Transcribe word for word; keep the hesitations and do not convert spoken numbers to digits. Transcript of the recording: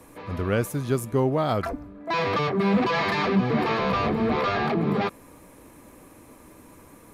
And the rest is just go wild.